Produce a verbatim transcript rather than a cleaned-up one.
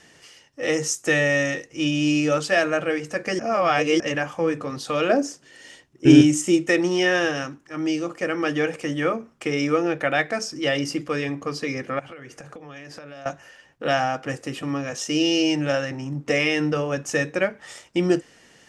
Este, y o sea, la revista que llevaba era Hobby Consolas. Y sí tenía amigos que eran mayores que yo, que iban a Caracas y ahí sí podían conseguir las revistas como esa, la, la PlayStation Magazine, la de Nintendo, etcétera. Y me